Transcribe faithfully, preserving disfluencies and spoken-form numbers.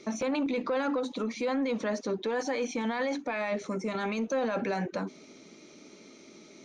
La acción implicó la construcción de infraestructuras adicionales para el funcionamiento de la planta.